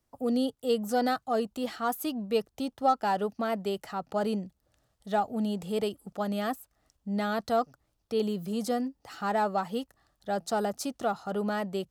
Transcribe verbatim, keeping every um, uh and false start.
उनी एकजना ऐतिहासिक व्यक्तित्वका रूपमा देखा परिन् र उनी धेरै उपन्यास, नाटक, टेलिभिजन धारावाहिक र चलचित्रहरूमा देखा